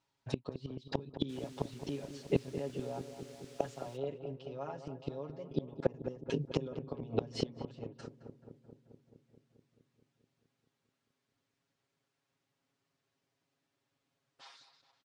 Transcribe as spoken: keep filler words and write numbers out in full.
psicosis po- y diapositivas. Eso te ayuda a saber en qué vas, en qué orden y no perderte. Te lo recomiendo al cien por ciento.